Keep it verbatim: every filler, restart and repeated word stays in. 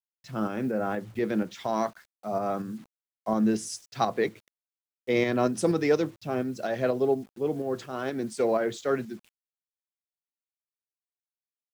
time that I've given a talk um, on this topic. And on some of the other times I had a little little more time. And so I started to